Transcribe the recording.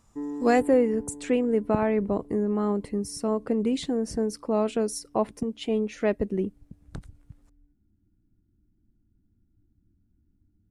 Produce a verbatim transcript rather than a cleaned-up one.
Weather is extremely variable in the mountains, so conditions and closures often change rapidly.